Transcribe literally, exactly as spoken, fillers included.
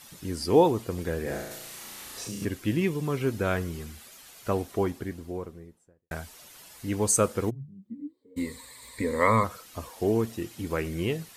и золотом горят, терпеливым ожиданием, толпой придворные царя, его сотрудники лихие, в пирах, охоте и войне